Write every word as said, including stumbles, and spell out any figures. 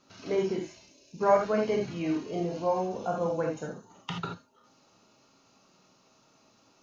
made his Broadway debut in the role of a waiter.